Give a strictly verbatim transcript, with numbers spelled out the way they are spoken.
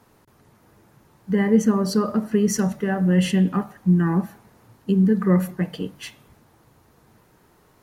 There is also a free software version of North in the Groff package.